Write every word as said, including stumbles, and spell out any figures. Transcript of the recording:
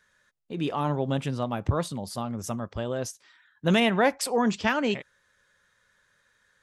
maybe honorable mentions on my personal Song of the Summer playlist. The man Rex Orange County